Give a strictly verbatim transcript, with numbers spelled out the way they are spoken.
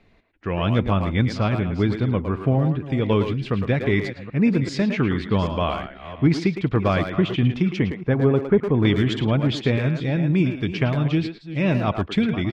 Drawing upon the insight and wisdom of Reformed theologians from decades and even centuries gone by, we seek to provide Christian teaching that will equip believers to understand and meet the challenges and opportunities